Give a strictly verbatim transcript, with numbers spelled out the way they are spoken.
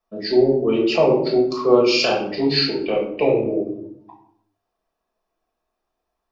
闪蛛为跳蛛科闪蛛属的动物。